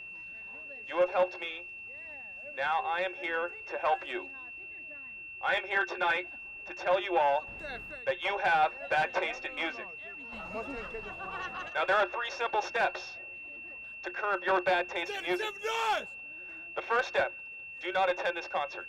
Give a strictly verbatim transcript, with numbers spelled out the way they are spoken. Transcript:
You have helped me. Now I am here to help you. I am here tonight to tell you all that you have bad taste in music. Now there are three simple steps to curb your bad taste in music. The first step, do not attend this concert.